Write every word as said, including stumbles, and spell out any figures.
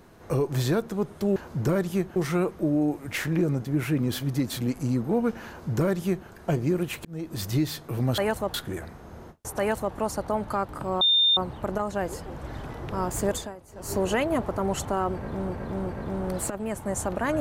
Взятого у Дарьи, уже у члена движения свидетелей Иеговы, Дарьи Аверочкиной здесь, в Москве. Встает вопрос о том, как продолжать совершать служение, потому что совместные собрания